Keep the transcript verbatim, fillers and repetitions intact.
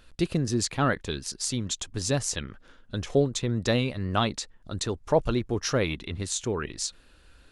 Dickens's characters seemed to possess him and haunt him day and night until properly portrayed in his stories.